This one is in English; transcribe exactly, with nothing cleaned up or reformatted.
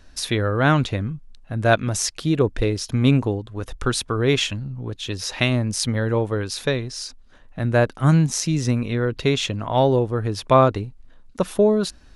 sphere around him, and that mosquito paste mingled with perspiration, which his hand smeared over his face, and that unceasing irritation all over his body, the forest